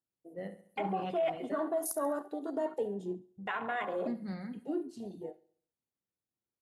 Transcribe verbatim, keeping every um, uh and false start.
Né? É porque João Pessoa tudo depende da maré uhum. e do dia.